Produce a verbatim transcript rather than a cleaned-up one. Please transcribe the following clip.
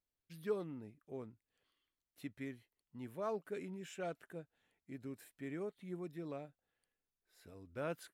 Жденный он. Теперь ни валка и ни шатка, идут вперед его дела. Солдатский